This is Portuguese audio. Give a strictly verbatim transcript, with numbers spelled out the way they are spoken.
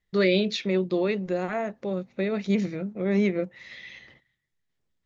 doente, meio doida. Ah, pô, foi horrível, horrível.